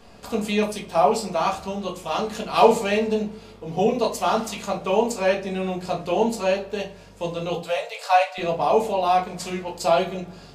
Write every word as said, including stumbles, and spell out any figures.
achtundvierzigtausendachthundert Franken aufwenden, um hundertzwanzig Kantonsrätinnen und Kantonsräte von der Notwendigkeit ihrer Bauvorlagen zu überzeugen.